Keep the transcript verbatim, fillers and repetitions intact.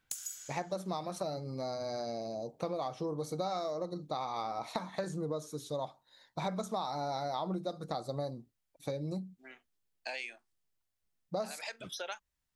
بحب اسمع مثلا آه، تامر عاشور، بس ده راجل بتاع حزن بس الصراحه. بحب اسمع آه، عمرو دياب بتاع زمان، فاهمني؟ مم. ايوه. انا بس. بحب بصراحه